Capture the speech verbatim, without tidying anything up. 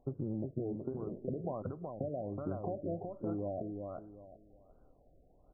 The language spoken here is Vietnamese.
Một người đúng rồi, đúng rồi, đó là Dũng Cốt đó, thì